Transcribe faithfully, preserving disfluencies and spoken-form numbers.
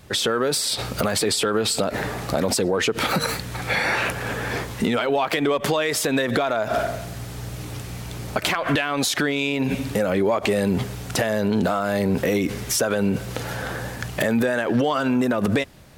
service, and I say service, not I don't say worship. You know, I walk into a place and they've got a a countdown screen. You know, you walk in, ten, nine, eight, seven, and then at one, you know, the band